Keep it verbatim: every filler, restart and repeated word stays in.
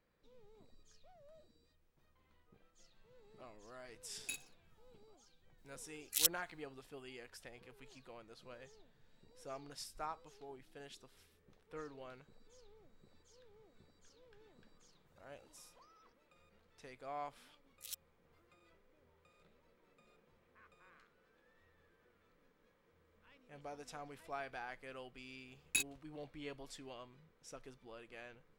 Alright. Now see, we're not going to be able to fill the E X tank if we keep going this way. So I'm going to stop before we finish the f third one. Alright, let's take off. And by the time we fly back, it'll be we won't be able to um suck his blood again.